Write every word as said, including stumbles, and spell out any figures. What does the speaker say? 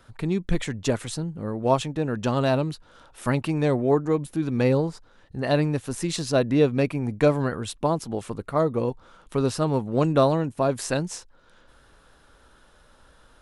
Can you picture Jefferson or Washington or John Adams franking their wardrobes through the mails and adding the facetious idea of making the government responsible for the cargo for the sum of one dollar and five cents?